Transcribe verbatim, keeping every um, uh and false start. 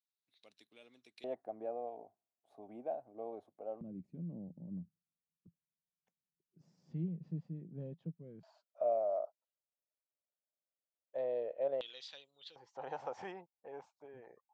particularmente que haya cambiado su vida luego de superar una adicción o, o no. Sí, sí, sí, de hecho, pues, uh, eh, en la iglesia hay muchas historias así, este,